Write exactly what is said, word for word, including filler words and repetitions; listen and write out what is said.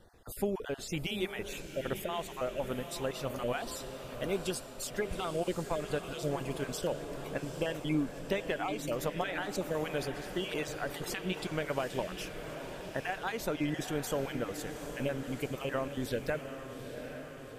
a full uh, C D image or the files of, a, of an installation of an O S, and it just strips down all the components that it doesn't want you to install. And then you take that I S O. So my I S O for Windows X P is actually seventy-two megabytes large. And that I S O you use to install Windows in. And then you can later on use that tab